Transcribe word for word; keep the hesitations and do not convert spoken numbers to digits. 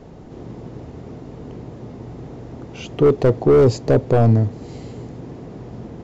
что такое стапана